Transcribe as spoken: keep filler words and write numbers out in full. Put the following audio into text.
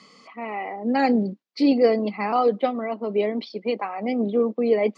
太那你这个你还要专门儿和别人匹配答案，那你就是故意来